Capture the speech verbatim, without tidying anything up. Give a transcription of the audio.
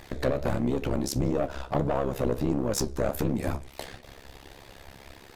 كانت أهميتها النسبية أربعة وثلاثين فاصلة ستة بالمئة.